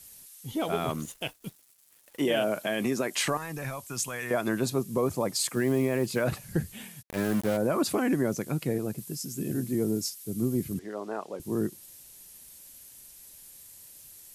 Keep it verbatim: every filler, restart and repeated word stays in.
Yeah, what um, was that? Yeah, and he's like trying to help this lady out, and they're just both like screaming at each other. And uh, that was funny to me. I was like, okay, like if this is the energy of this the movie from here on out, like we're